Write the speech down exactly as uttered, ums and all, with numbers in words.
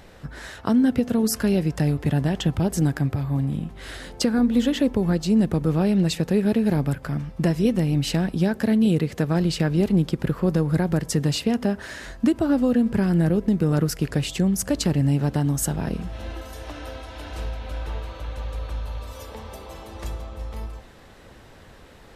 Anna Pietrowskaja witają перадача «Пад знакам пагоні». Цягам бліжэйшай паўгадзіны пабываем на Святой гары Грабарка. Даведаемся, як раней рыхтаваліся вернікі прыхода ў Грабарцы да свята, ды пагаворым пра народны беларускі касцюм з Кацярынай Ваданосавай.